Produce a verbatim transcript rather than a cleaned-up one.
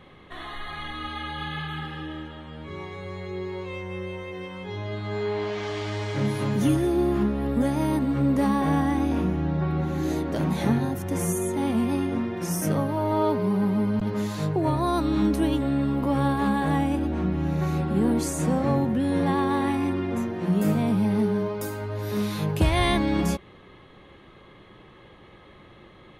You and I don't have the same soul, wondering why you're so blind, yeah. Can't